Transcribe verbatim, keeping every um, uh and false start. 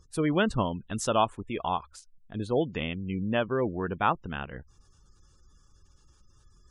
So he went home and set off with the ox, and his old dame knew never a word about the matter.